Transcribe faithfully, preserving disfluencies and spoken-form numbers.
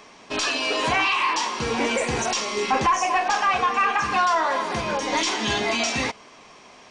Magdadagdag pa tayo ng karakter!